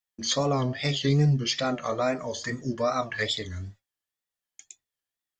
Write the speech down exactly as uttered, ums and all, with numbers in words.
Zollern-Hechingen bestand allein aus dem Oberamt Hechingen.